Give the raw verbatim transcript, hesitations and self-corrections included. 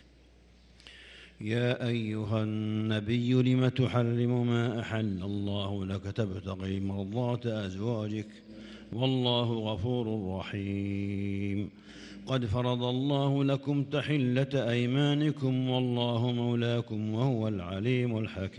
يا أيها النبي لم تحرم ما أحل الله لك تبتغي مرضات أزواجك والله غفور رحيم قد فرض الله لكم تحلة أيمانكم والله مولاكم وهو العليم الحكيم